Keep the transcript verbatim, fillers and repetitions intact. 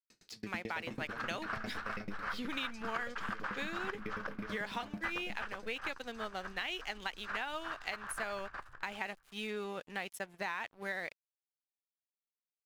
my body's like, nope, you need more food, you're hungry, I'm gonna wake you up in the middle of the night and let you know. And so I had a few nights of that where